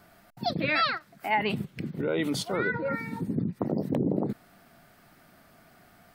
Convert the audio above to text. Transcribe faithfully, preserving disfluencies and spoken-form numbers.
Here, Addie. You're not even started. Here.